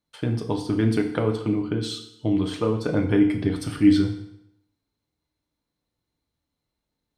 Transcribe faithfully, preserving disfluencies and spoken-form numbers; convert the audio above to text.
vindt als de winter koud genoeg is om de sloten en beken dicht te vriezen.